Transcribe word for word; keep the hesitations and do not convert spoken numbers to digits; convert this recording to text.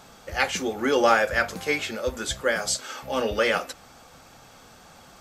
actual real live application of this grass on a layout.